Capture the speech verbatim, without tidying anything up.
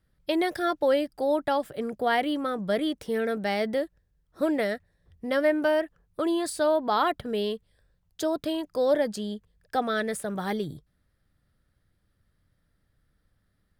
इन खां पोइ court of inquiry मां बरी थियण बैदि, हुन नवंबरु उणिवींह सौ ॿाहठि में चोथें कोर जी कमान संभाली।